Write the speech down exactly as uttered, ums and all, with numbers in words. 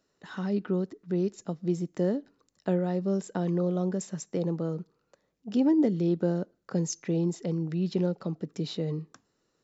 high growth rates of visitor arrivals are no longer sustainable, given the labour constraints and regional competition.